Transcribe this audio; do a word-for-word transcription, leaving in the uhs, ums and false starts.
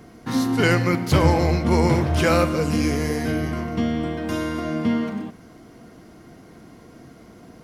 Stemme ton beau cavalier.